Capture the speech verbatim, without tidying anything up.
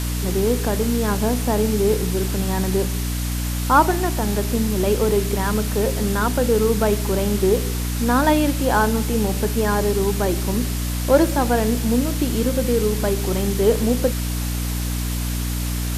அது கடுமையாக சரிந்து விற்பனையானது. ஆபரண தங்கத்தின் விலை ஒரு கிராமுக்கு நாற்பது ரூபாய் குறைந்து நாலாயிரத்தி அறுநூற்றி முப்பத்தி ஆறு ரூபாய்க்கும், ஒரு சவரன் முன்னூற்றி இருபது ரூபாய் குறைந்து முப்பத்தி